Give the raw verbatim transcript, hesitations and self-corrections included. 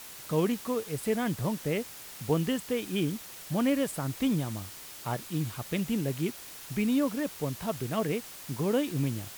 ᱠᱟᱹᱣᱰᱤ ᱠᱚ ᱮᱥᱮᱨᱟᱱ ᱰᱷᱚᱝᱛᱮ ᱵᱚᱱᱫᱮᱡ ᱛᱮ ᱤᱧ ᱢᱚᱱᱮᱨᱮ ᱥᱟᱹᱱᱛᱤᱧ ᱧᱟᱢᱟ ᱟᱨ ᱤᱧ ᱦᱟᱯᱮᱱ ᱫᱤᱱ ᱞᱟᱹᱜᱤᱫ ᱵᱤᱱᱤᱭᱳᱜ ᱨᱮ ᱯᱚᱱᱛᱷᱟ ᱵᱮᱱᱟᱣ ᱨᱮ ᱜᱚᱲᱚᱭ ᱤᱢᱟᱹᱧᱟ ᱾